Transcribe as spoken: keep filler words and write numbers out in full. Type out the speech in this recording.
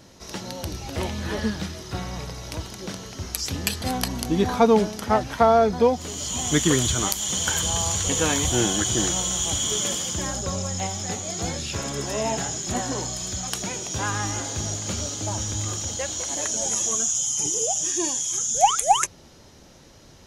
이게 카도 카, 카도 느낌이 괜찮아. 괜찮아요? 응, 느낌이.